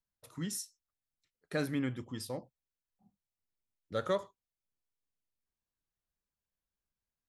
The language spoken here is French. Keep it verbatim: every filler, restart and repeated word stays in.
cuisse, quinze minutes de cuisson. D'accord?